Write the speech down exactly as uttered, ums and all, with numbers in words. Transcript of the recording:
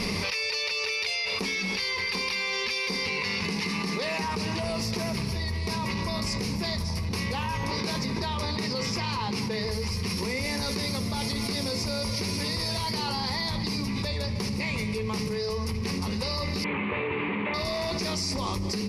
My thrill, I love you, baby. Oh, just walk to